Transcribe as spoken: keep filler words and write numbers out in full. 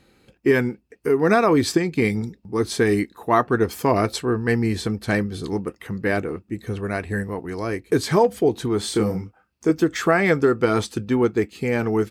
And we're not always thinking, let's say, cooperative thoughts. We're maybe sometimes a little bit combative because we're not hearing what we like. It's helpful to assume that they're trying their best to do what they can with